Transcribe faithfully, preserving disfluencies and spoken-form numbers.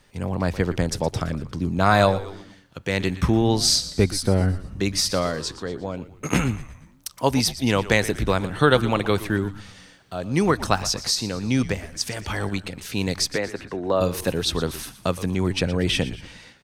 You know, one of my favorite bands of all time, the Blue Nile, Abandoned Pools. Big Star. Big Star is a great one. All these, you know, bands that people haven't heard of, we want to go through. Uh, newer classics, you know, new bands, Vampire Weekend, Phoenix, bands that people love that are sort of of the newer generation.